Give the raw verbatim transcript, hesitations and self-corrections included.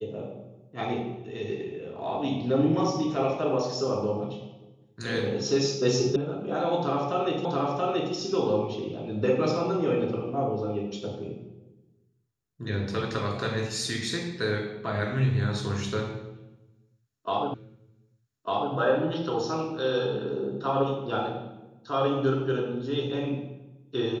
Ya, yani e, abi inanılmaz bir taraftar baskısı vardı o maç. Evet. E, ses desteklemeden. Yani o taraftarın, etkisi, o taraftarın etkisiyle olan bir şey. Yani deplasmanda niye oynatalım abi o zaman yetmiş dakikayı? Ya tabii taraftarın etkisi yüksek de Bayern Münih ya sonuçta. Abi abi Bayern Münih'te olsan e, tarih yani tarihin görüp görebileceği en e,